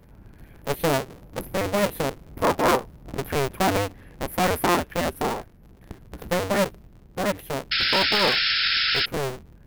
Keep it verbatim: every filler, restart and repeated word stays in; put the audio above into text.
And so the speed brake should pump out between twenty and forty-five P S I. The speed brake should pump out between